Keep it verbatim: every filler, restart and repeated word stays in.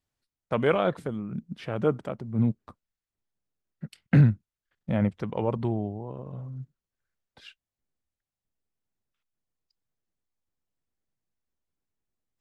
طب ايه رأيك في الشهادات بتاعت البنوك؟ يعني بتبقى برضو آه،